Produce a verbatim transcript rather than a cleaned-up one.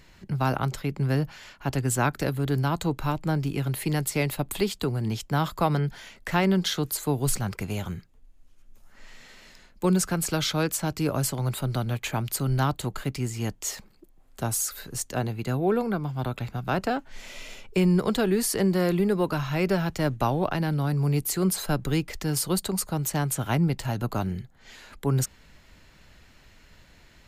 Wahl antreten will, hat er gesagt, er würde NATO-Partnern, die ihren finanziellen Verpflichtungen nicht nachkommen, keinen Schutz vor Russland gewähren. Bundeskanzler Scholz hat die Äußerungen von Donald Trump zur NATO kritisiert. Das ist eine Wiederholung, da machen wir doch gleich mal weiter. In Unterlüß in der Lüneburger Heide hat der Bau einer neuen Munitionsfabrik des Rüstungskonzerns Rheinmetall begonnen. Bundes